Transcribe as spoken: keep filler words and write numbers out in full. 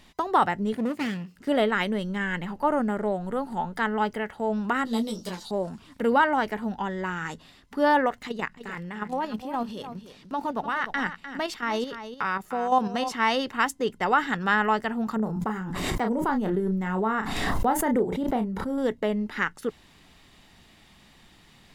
ต้องบอกแบบนี้คุณผู้ฟังคือหลายๆหน่วยงานเนี่ยเขาก็รณรงค์เรื่องของการลอยกระทงบ้านละหนึ่งกระทงหรือว่าลอยกระทงออนไลน์เพื่อลดขยะกันนะคะเพราะว่าอย่างที่เราเห็นบางคนบอกว่าอ่ะไม่ใช้อ่าโฟมไม่ใช้พลาสติกแต่ว่าหันมาลอยกระทงขนมปังแต่คุณผู้ฟังอย่าลืมนะว่าวัสดุที่เป็นพืชเป็นผักสุด